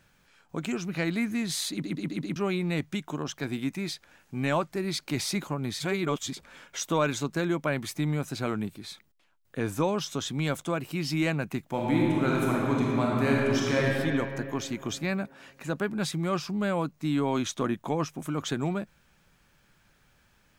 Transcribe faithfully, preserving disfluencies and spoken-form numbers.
Ο κύριος Μιχαηλίδης είναι επίκουρος καθηγητής νεότερης και σύγχρονης φύλαξης στο Αριστοτέλειο Πανεπιστήμιο Θεσσαλονίκης. Εδώ, στο σημείο αυτό, αρχίζει η ένατη εκπομπή του ραδιοφωνικού ντοκιμαντέρ του Sky χίλια οκτακόσια είκοσι ένα και θα πρέπει να σημειώσουμε ότι ο ιστορικός που φιλοξενούμε